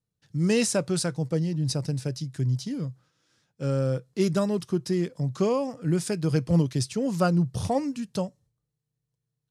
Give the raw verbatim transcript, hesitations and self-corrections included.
Mais ça peut s'accompagner d'une certaine fatigue cognitive. Euh, et d'un autre côté encore, le fait de répondre aux questions va nous prendre du temps.